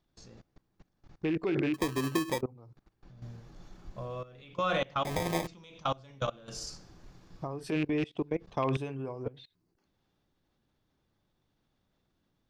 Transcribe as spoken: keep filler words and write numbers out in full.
बिल्कुल बिल्कुल बिल्कुल करूँगा। और एक और है thousand ways to make thousand dollars. Thousand ways to make thousand dollars